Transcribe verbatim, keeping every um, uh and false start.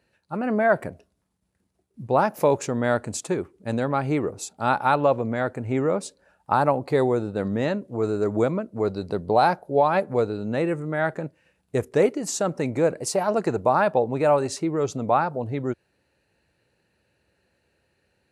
I'm an American. Black folks are Americans too, and they're my heroes. I, I love American heroes. I don't care whether they're men, whether they're women, whether they're black, white, whether they're Native American. If they did something good, see, I look at the Bible, and we got all these heroes in the Bible, and Hebrews